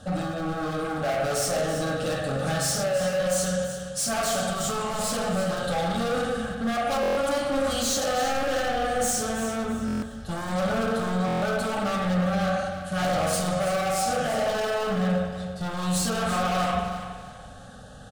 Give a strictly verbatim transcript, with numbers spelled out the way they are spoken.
Boum, la vaisselle de quelques princesses, sache toujours conserver de ton mieux la pauvreté pour richesse. Tourne, tourne, tourne les mains, faïence au porcelaine, tout sera